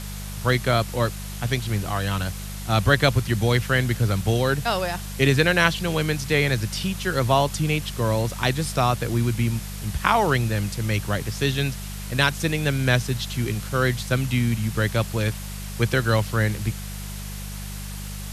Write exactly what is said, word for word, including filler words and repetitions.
break up, or I think she means Ariana, uh, break up with your boyfriend because I'm bored. Oh, yeah. It is International Women's Day, and as a teacher of all teenage girls, I just thought that we would be empowering them to make right decisions and not sending them a message to encourage some dude you break up with with their girlfriend.